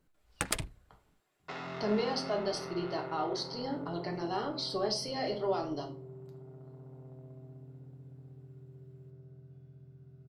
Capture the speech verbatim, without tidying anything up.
També ha estat descrita a Àustria, el Canadà, Suècia i Ruanda.